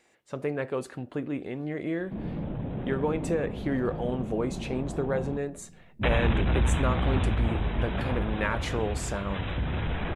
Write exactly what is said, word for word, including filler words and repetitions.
something that goes completely in your ear, you're going to hear your own voice change the resonance, and it's not going to be the kind of natural sound.